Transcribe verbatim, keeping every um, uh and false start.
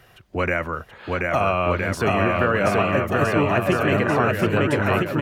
whatever, whatever, uh, whatever. So you're very, uh, so you're very, I think make it hard for them to make